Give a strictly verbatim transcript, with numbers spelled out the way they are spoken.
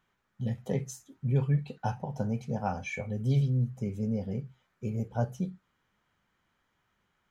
Les textes d'Uruk apportent un éclairage sur les divinités vénérées et les pratiques.